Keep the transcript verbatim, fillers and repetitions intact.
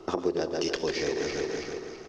carbonate d'hydrogène.